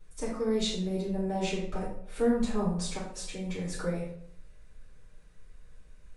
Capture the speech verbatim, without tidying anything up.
The declaration made in a measured but firm tone struck the stranger as grave.